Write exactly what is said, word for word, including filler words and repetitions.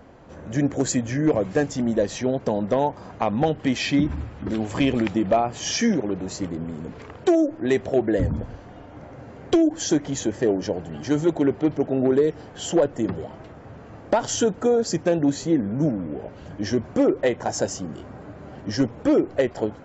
d'une procédure d'intimidation tendant à m'empêcher d'ouvrir le débat sur le dossier des mines. Tous les problèmes, tout ce qui se fait aujourd'hui, je veux que le peuple congolais soit témoin. Parce que c'est un dossier lourd, je peux être assassiné, je peux être